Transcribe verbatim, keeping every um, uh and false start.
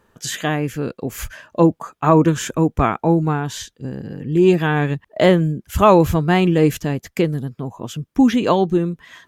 te schrijven. Of ook ouders, opa, oma's, uh, leraren. En vrouwen van mijn leeftijd kennen het nog als een poesie-album.